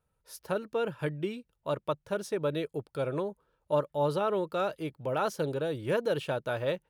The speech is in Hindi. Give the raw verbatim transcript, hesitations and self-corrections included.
स्थल पर हड्डी और पत्थर से बने उपकरणों और औज़ारों का एक बड़ा संग्रह यह दर्शाता है